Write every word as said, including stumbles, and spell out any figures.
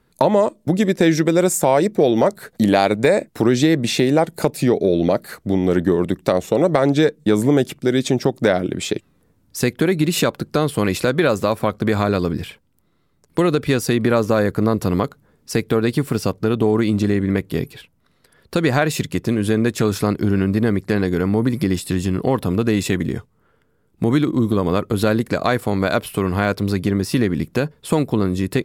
Ama bu gibi tecrübelere sahip olmak, ileride projeye bir şeyler katıyor olmak, bunları gördükten sonra bence yazılım ekipleri için çok değerli bir şey. Sektöre giriş yaptıktan sonra işler biraz daha farklı bir hal alabilir. Burada piyasayı biraz daha yakından tanımak, sektördeki fırsatları doğru inceleyebilmek gerekir. Tabii her şirketin üzerinde çalışılan ürünün dinamiklerine göre mobil geliştiricinin ortamı da değişebiliyor. Mobil uygulamalar özellikle iPhone ve App Store'un hayatımıza girmesiyle birlikte son kullanıcıyı teknolojik